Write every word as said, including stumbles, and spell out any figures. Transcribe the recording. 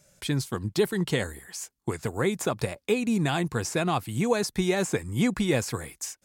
Options from different carriers with rates up to eighty-nine percent off U S P S and U P S rates.